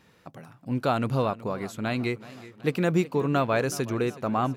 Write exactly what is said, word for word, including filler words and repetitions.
पड़ा। उनका अनुभव आपको आगे सुनाएंगे, लेकिन अभी कोरोना वायरस से जुड़े तमाम